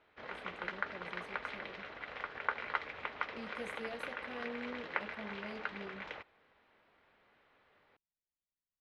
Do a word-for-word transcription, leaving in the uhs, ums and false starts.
Pues entonces me parece así chévere. ¿Y qué estudias acá en, acá en Medellín?